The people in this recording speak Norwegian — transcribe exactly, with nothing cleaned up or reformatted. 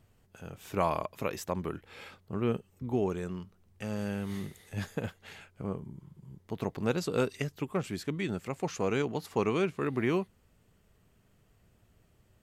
eh, fra, fra Istanbul. Når du går inn eh, på troppen deres, jeg tror kanskje vi skal begynne fra Forsvaret og jobbe oss forover, for det blir jo